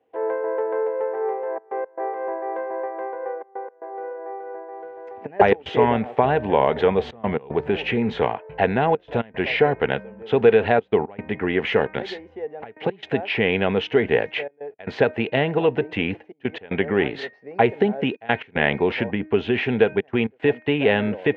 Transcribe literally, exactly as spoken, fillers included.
I have sawn five logs on the sawmill with this chainsaw, and now it's time to sharpen it so that it has the right degree of sharpness. I placed the chain on the straight edge and set the angle of the teeth to ten degrees. I think the action angle should be positioned at between fifty and fifty.